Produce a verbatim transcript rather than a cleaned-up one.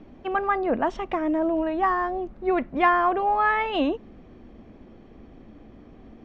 นี่มันวันหยุดราชการนะลุงหรือยังหยุดยาวด้วย